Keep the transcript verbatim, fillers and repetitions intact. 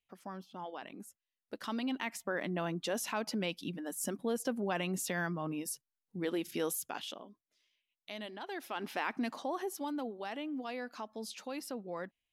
perform small weddings, becoming an expert and knowing just how to make even the simplest of wedding ceremonies really feels special. And another fun fact, Nicole has won the Wedding Wire Couples Choice Award